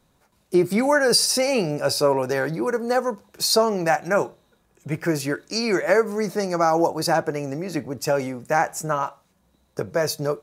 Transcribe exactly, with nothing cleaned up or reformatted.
If you were to sing a solo there, you would have never sung that note, because your ear, everything about what was happening in the music would tell you that's not the best note